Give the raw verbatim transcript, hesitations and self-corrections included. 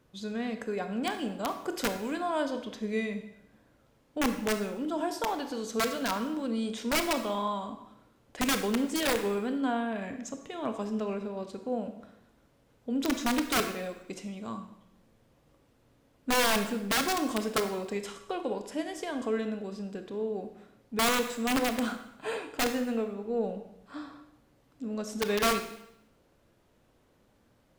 요즘에 그 양양인가? 그쵸? 우리나라에서도 되게 어 맞아요. 엄청 활성화돼서 저 예전에 아는 분이 주말마다 되게 먼 지역을 맨날 서핑하러 가신다고 그러셔가지고 엄청 중독적이래요. 그게 재미가. 네, 그 매번 가시더라고요. 되게 차 끌고 막 세네 시간 걸리는 곳인데도 매 주말마다 가시는 걸 보고 뭔가 진짜 매력이